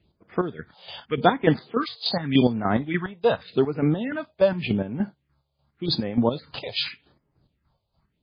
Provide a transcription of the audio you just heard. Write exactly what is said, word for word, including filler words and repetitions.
further. But back in First Samuel nine, we read this. There was a man of Benjamin whose name was Kish.